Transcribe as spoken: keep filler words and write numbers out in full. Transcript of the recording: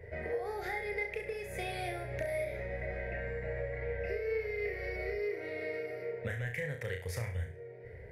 वो हर नकदी से ऊपर. مهما كان الطريق صعبا